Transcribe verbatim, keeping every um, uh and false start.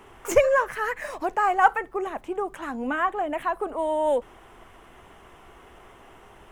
จริงเหรอคะโอ้ตายแล้วเป็นกุหลาบที่ดูขลังมากเลยนะคะคุณอู